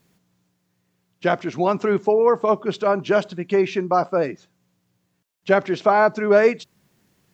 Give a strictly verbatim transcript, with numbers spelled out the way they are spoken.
Chapters one through four focused on justification by faith. Chapters five through eight